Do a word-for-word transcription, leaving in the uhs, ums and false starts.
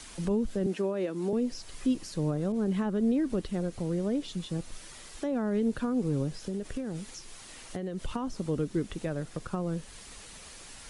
Both enjoy a moist peat soil and have a near botanical relationship. They are incongruous in appearance and impossible to group together for color.